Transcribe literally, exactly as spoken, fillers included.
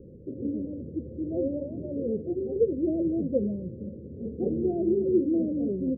Onların yerleri de lazım. Hep yerleri ihmal ediyor.